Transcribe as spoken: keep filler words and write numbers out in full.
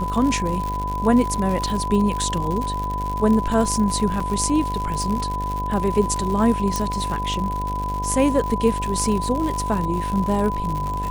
the contrary, when its merit has been extolled, when the persons who have received the present have evinced a lively satisfaction, say that the gift receives all its value from their opinion of it.